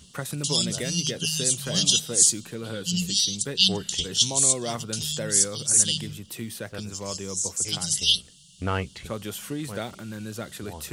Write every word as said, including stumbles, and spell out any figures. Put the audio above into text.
Pressing the button again, you get the same settings of thirty-two kilohertz and sixteen bits, fourteen, but it's mono rather than stereo, and then it gives you two seconds of audio buffer time. nineteen, so I'll just freeze that, and then there's actually two